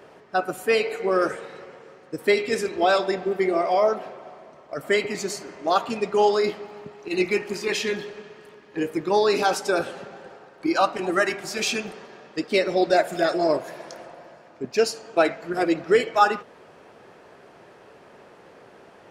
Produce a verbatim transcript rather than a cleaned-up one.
have a fake where the fake isn't wildly moving our arm. Our fake is just locking the goalie in a good position. And if the goalie has to be up in the ready position, they can't hold that for that long. But just by having great body